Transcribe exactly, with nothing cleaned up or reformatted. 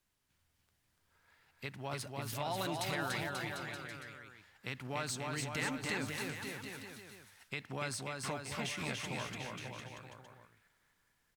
It was, it was voluntary. voluntary. It was, it was redemptive. redemptive. It was, it was propitiatory.